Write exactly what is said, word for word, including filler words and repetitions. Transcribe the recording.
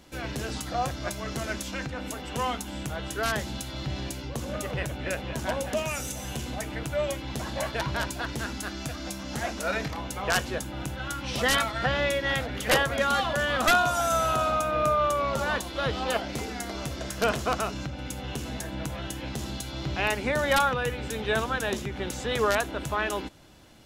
This cup, and we're going to check it for drugs. That's right. Hold on. I can do it. Ready? Gotcha. Champagne and caviar drink. Oh, that's the shit. And here we are, ladies and gentlemen. As you can see, we're at the final